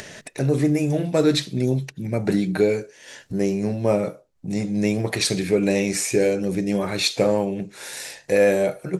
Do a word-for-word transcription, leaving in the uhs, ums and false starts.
Eu não vi nenhum barulho de nenhuma briga, nenhuma, nem- nenhuma questão de violência, não vi nenhum arrastão. É,